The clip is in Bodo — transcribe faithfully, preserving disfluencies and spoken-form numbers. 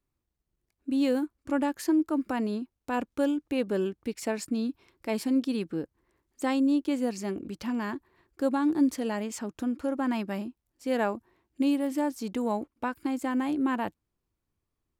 बियो प्रडाक्शन कम्पानी पार्पोल पेबल पिक्चार्सनि गायसनगिरिबो, जायनि गेजेरजों बिथाङा गोबां ओनसोलारि सावथुनफोर बानायबाय, जेराव नैरोजा जिद'आव बाख्नायजानाय माराठी।